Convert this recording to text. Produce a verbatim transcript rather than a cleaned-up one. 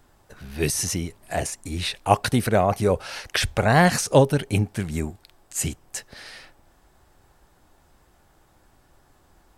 Wissen Sie, es ist Aktivradio, Gesprächs- oder Interviewzeit.